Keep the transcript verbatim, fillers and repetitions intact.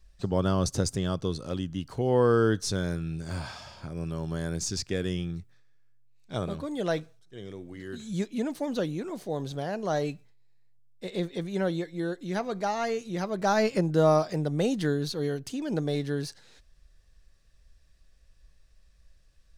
Basketball now is testing out those L E D courts, and uh, I don't know, man. It's just getting, I don't know. Look, when you're like, it's getting a little weird. U- uniforms are uniforms, man. Like, if if you know you're you're you have a guy, you have a guy in the in the majors, or your team in the majors.